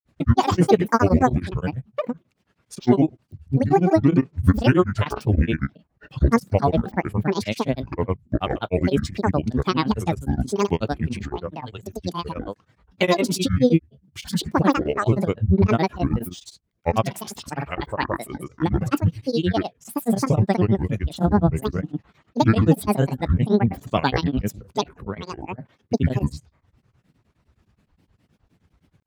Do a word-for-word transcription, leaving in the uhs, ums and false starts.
Because